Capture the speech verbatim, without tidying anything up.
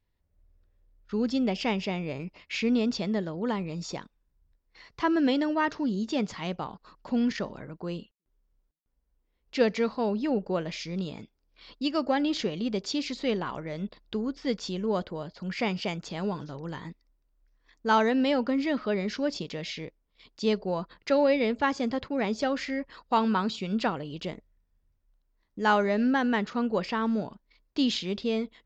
如今的鄯善人，十年前的楼兰人想，他们没能挖出一件财宝，空手而归。这之后又过了十年，一个管理水利的七十岁老人独自骑骆驼从鄯善前往楼兰。老人没有跟任何人说起这事，结果周围人发现他突然消失，慌忙寻找了一阵。老人慢慢穿过沙漠，第十天